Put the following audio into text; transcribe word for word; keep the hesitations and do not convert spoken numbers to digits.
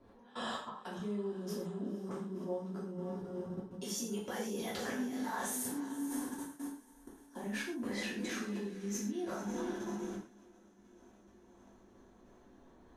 Я его назову Уронгном. И все не поверят, кроме нас. Хорошо бы жить шутку без смеха.